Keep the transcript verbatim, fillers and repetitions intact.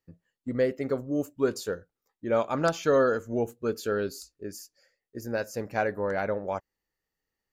You may think of Wolf Blitzer. You know, I'm not sure if Wolf Blitzer is is is in that same category. I don't watch